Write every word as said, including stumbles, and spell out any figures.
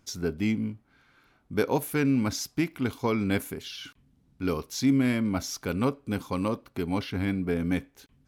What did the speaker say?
צדדים באופן מספיק לכל נפש, להוציא מהם מסקנות נכונות כמו שהן באמת.